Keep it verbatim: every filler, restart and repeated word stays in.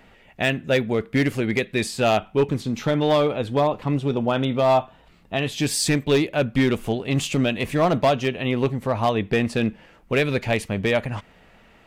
and they work beautifully. We get this uh, Wilkinson tremolo as well. It comes with a whammy bar, and it's just simply a beautiful instrument. If you're on a budget and you're looking for a Harley Benton, whatever the case may be, I can